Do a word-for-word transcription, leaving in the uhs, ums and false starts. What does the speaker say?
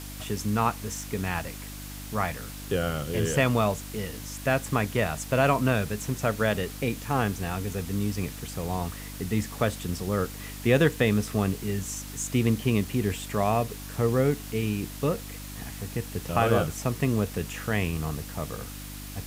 is not the schematic writer. Yeah, yeah. And yeah. Sam Wells is. That's my guess, but I don't know. But since I've read it eight times now, because I've been using it for so long, it, these questions alert. The other famous one is Stephen King and Peter Straub co-wrote a book. I forget the title. Oh, yeah. Of it. Something with a train on the cover. I